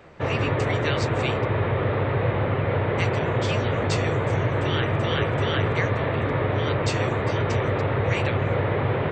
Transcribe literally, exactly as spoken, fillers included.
leaving three thousand feet. Echo Kilo two four five five five, air movement one two, contact radar.